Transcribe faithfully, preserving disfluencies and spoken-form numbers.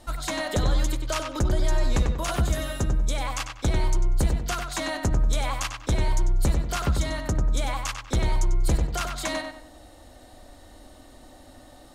Делаю тикток, будто я ебучий. Yeah, yeah, тикток чек. Yeah, yeah, тикток чек. Yeah, yeah, тикток чек.